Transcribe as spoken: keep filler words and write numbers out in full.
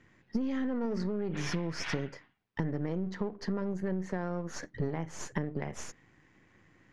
The animals were exhausted, and the men talked amongst themselves less and less.